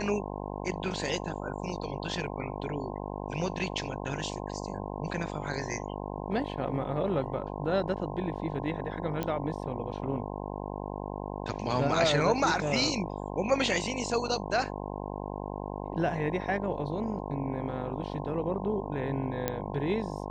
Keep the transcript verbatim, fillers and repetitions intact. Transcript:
كانوا ادوا ساعتها في ألفين وتمنتاشر البالون دور لمودريتش وما اداهوش لكريستيانو. ممكن افهم حاجه زي دي. ماشي، ما هقول لك بقى، ده ده تطبيل الفيفا، دي دي حاجه مالهاش دعوه بميسي ولا برشلونه. طب ما هم ده عشان ده هم فيفا. عارفين هم مش عايزين يسووا ده بده. لا هي دي حاجه، واظن ان ما رضوش يديها له برضه، لان بريز